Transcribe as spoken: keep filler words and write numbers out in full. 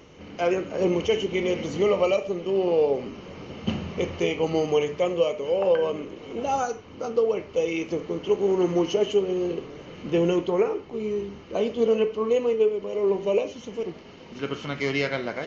El muchacho que le recibió los balazos anduvo este, como molestando a todos, andaba dando vueltas y se encontró con unos muchachos de, de un auto blanco y ahí tuvieron el problema y le prepararon los balazos y se fueron. ¿Es la persona que venía acá en la calle?